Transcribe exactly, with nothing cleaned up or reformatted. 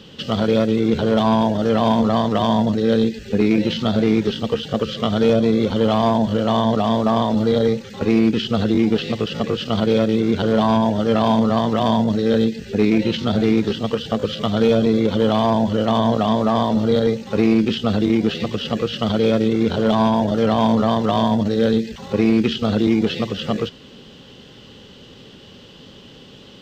Hare Hare, Hare Ram, Hare Ram, Ram Ram, Hare Hare, Hare Krishna, Hare Krishna, Krishna Krishna, Hare Hare, Hare Ram, Hare Ram, Ram Ram, Hare Hare, Hare Krishna, Hare Krishna, Krishna Krishna, Hare Hare, Hare Ram, Hare Ram, Ram Ram, Hare Hare, Hare Krishna, Hare Krishna, Krishna Krishna, Hare Hare, Hare Ram, Hare Ram, Ram Ram, Hare Hare, Hare Krishna, Hare Krishna, Krishna Krishna, Hare Hare, Hare Ram, Hare Ram, Ram Ram, Hare Hare, Hare Krishna, Hare Krishna, Krishna Krishna.